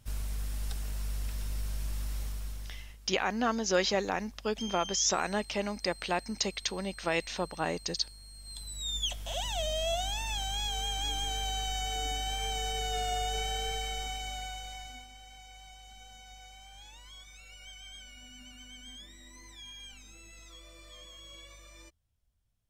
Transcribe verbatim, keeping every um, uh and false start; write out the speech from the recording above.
Die Annahme solcher Landbrücken war bis zur Anerkennung der Plattentektonik weit verbreitet.